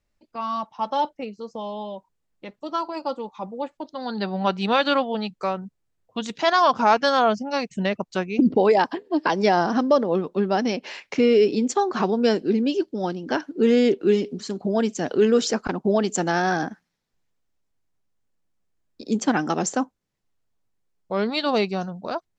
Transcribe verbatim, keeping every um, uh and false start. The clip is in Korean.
그러니까 바다 앞에 있어서 예쁘다고 해가지고 가보고 싶었던 건데 뭔가 네 말 들어보니까 굳이 페낭을 가야 되나라는 생각이 드네, 갑자기. 뭐야? 아니야. 한 번은 올, 올만해. 그 인천 가보면 을미기 공원인가? 을, 을, 무슨 공원 있잖아. 을로 시작하는 공원 있잖아. 인천 안 가봤어? 월미도 얘기하는 거야?